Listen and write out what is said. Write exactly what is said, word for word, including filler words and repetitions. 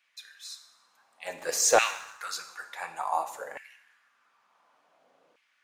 and the seller doesn't pretend to offer any.